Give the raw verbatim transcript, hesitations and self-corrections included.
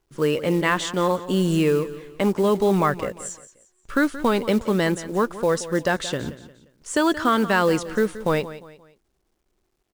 in national, E U, and global markets. Proofpoint implements workforce reduction. Silicon Valley's Proofpoint